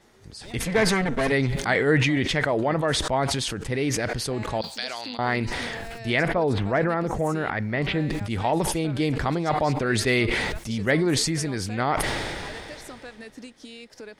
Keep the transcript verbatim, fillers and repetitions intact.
If you guys are into betting, I urge you to check out one of our sponsors for today's episode called BetOnline. The N F L is right around the corner. I mentioned the Hall of Fame game coming up on Thursday. The regular season is not...